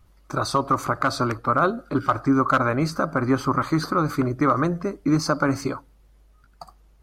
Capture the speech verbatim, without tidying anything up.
Tras otro fracaso electoral, el partido cardenista perdió su registro definitivamente y desapareció.